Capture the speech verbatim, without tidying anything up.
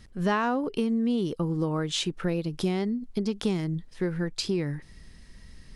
Thou in me, O Lord, she prayed again and again through her tear.